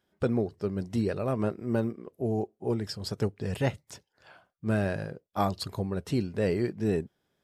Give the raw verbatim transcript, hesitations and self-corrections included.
en motor med delarna men, men och, och liksom sätta ihop det rätt med allt som kommer det till. Det är ju det,